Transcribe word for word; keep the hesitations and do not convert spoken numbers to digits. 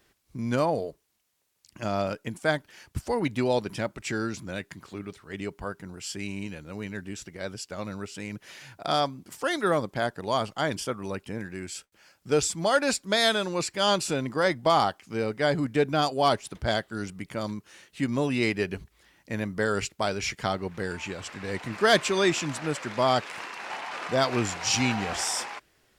No. Uh, in fact, before we do all the temperatures, and then I conclude with Radio Park and Racine, and then we introduce the guy that's down in Racine, um, framed around the Packard laws, I instead would like to introduce the smartest man in Wisconsin, Greg Bach, the guy who did not watch the Packers become humiliated and embarrassed by the Chicago Bears yesterday. Congratulations, Mister Bach. That was genius.